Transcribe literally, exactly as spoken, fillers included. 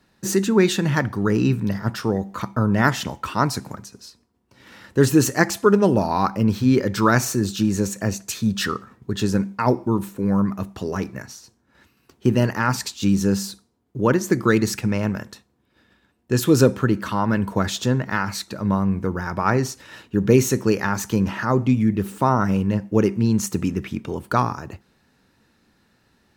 The situation had grave natural or national consequences. There's this expert in the law, and he addresses Jesus as teacher, which is an outward form of politeness. He then asks Jesus, "What is the greatest commandment?" This was a pretty common question asked among the rabbis. You're basically asking, how do you define what it means to be the people of God?